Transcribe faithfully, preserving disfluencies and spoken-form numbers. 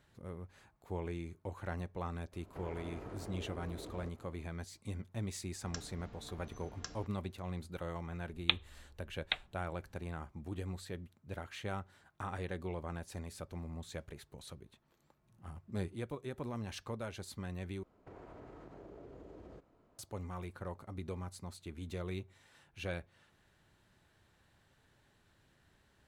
kvôli ochrane planéty, kvôli znižovaniu skleníkových emisí sa musíme posúvať k obnoviteľným zdrojom energií, takže tá elektrina bude musieť byť drahšia a aj regulované ceny sa tomu musia prispôsobiť. A je, je podľa mňa škoda, že sme nevyužili aspoň malý krok, aby domácnosti videli, že